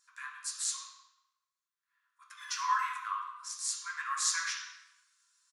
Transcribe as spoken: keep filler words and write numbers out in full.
the bandits of Seoul. With the majority of novelists, women are sexual.